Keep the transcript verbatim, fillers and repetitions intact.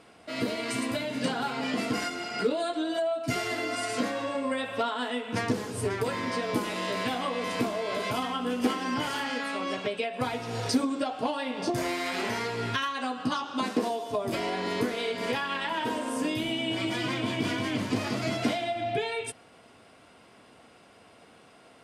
Good looking, so refined. So wouldn't you like to know what's going on in my mind? So let me get right to the point. I don't pop my cork for every guy I see.